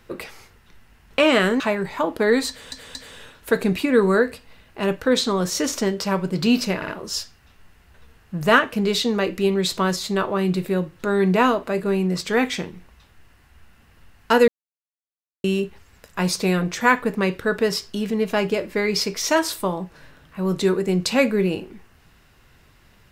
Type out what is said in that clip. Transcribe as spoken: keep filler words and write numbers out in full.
and hire helpers for computer work and a personal assistant to help with the details. That condition might be in response to not wanting to feel burned out by going in this direction. Other I stay on track with my purpose even if I get very successful. I will do it with integrity.